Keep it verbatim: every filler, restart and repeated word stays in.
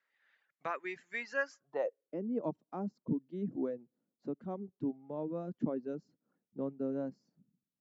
but with reasons that any of us could give when succumb to moral choices nonetheless.